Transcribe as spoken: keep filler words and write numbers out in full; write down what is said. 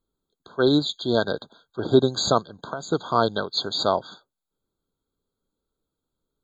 praised Janet for hitting some impressive high notes herself.